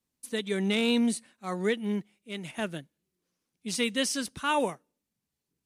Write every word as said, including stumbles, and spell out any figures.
that your names are written in heaven. You see, this is power.